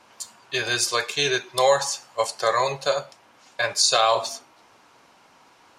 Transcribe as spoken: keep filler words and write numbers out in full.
It is located north of Toronto and south